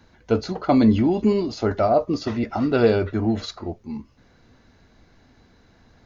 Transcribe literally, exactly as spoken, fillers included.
Dazu kamen Juden, Soldaten sowie andere Berufsgruppen.